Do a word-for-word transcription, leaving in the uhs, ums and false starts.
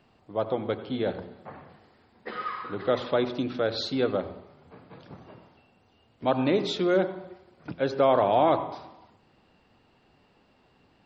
wat hom bekeer. Lukas vyftien vers sewe. Maar net so is daar haat